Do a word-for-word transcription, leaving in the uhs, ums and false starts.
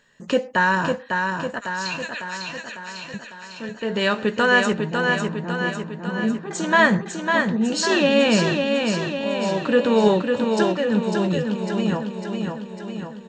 좋겠다. 좋겠다. 좋겠다. 절대 내 옆을 떠나지 떠나지 떠나지 떠나지. 하지만 하지만 동시에 어, 그래도 그래도 걱정되는 부분이 있긴 해요.